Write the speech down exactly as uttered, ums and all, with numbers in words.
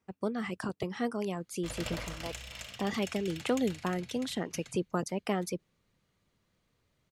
日本來係確定香港有自治嘅權力，但係近年中聯辦經常直接或者間接